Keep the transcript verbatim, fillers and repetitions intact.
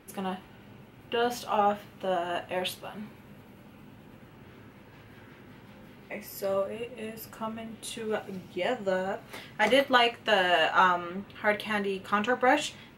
It's gonna dust off the Airspun. Okay, so it is coming together. I did like the um, Hard Candy contour brush.